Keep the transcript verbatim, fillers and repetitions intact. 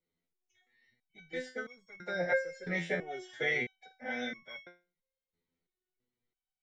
He discovers that the assassination was faked and that